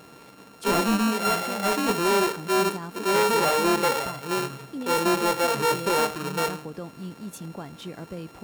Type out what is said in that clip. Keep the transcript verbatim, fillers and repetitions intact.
据了解，中国多家复活节活动百日，一年前复活节大型文化活动因疫情管制而被迫